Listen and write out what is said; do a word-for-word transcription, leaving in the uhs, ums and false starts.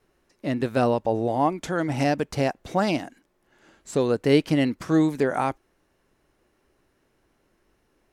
and develop a long-term habitat plan so that they can improve their op-